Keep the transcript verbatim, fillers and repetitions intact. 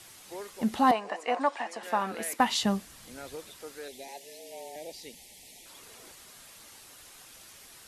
implying that Irnopreto farm is special.